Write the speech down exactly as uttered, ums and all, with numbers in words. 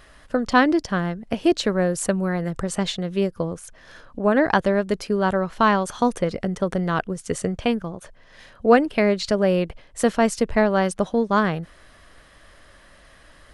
From time to time, a hitch arose somewhere in the procession of vehicles. One or other of the two lateral files halted until the knot was disentangled. One carriage delayed sufficed to paralyze the whole line.